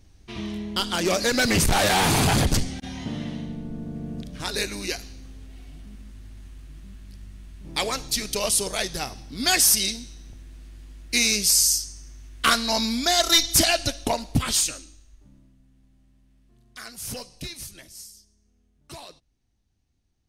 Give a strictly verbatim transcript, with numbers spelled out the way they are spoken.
Uh, uh, your amen is tired. Hallelujah. I want you to also write down, mercy is an unmerited compassion and forgiveness God